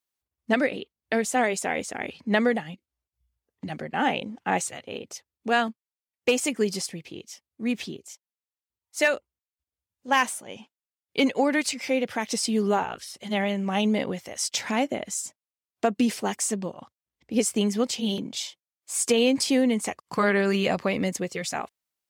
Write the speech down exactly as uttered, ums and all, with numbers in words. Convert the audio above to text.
Number eight, or sorry, sorry, sorry, number nine. Number nine, I said eight. Well, basically just repeat, repeat. So lastly, in order to create a practice you love and are in alignment with this, try this, but be flexible because things will change. Stay in tune and set quarterly appointments with yourself.